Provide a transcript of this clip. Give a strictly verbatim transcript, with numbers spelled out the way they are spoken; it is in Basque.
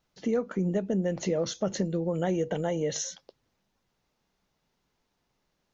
Guztiok independentzia ospatzen dugu nahi eta nahi ez.